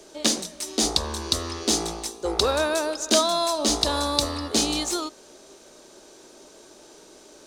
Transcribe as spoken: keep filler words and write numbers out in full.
The words don't come easily.